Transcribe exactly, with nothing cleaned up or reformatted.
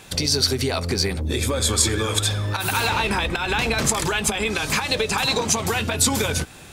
Dieses Revier abgesehen. Ich weiß, was hier läuft. An alle Einheiten, Alleingang von Brand verhindern. Keine Beteiligung von Brand bei Zugriff.